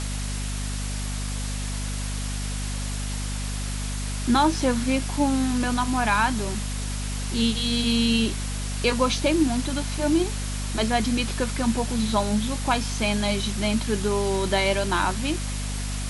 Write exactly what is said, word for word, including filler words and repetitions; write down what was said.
Nossa, eu vi com meu namorado e eu gostei muito do filme, mas eu admito que eu fiquei um pouco zonzo com as cenas dentro do, da aeronave.